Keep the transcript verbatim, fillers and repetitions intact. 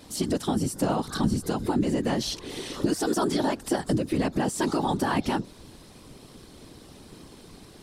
Site de Transistor, transistor point b z h. Nous sommes en direct depuis la place Saint-Corentin à Quimper.